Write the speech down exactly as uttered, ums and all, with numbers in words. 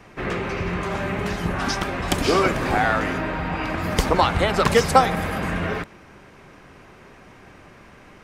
Good, Harry. Come on, hands up, get tight.